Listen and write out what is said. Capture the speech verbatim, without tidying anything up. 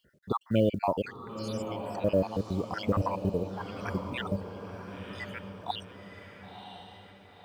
don't know about like uh, I don't know, I, you know,